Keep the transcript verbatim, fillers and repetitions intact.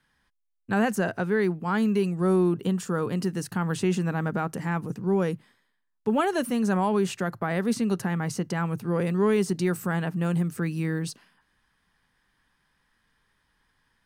Now, that's a, a very winding road intro into this conversation that I'm about to have with Roy. But one of the things I'm always struck by every single time I sit down with Roy, and Roy is a dear friend, I've known him for years.